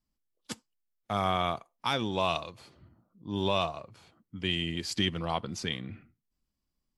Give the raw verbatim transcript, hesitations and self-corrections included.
Uh, I love, love the Stephen Robin scene.